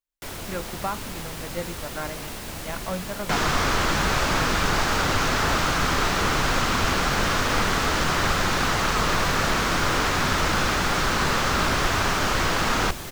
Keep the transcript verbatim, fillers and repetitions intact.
Preoccupato di non veder ritornare mia figlia, ho interrogato